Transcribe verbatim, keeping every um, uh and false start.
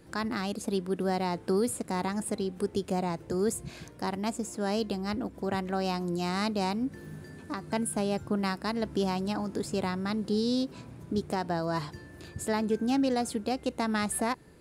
Kan air seribu dua ratus, sekarang seribu tiga ratus, karena sesuai dengan ukuran loyangnya, dan akan saya gunakan lebihannya untuk siraman di mika bawah. Selanjutnya bila sudah kita masak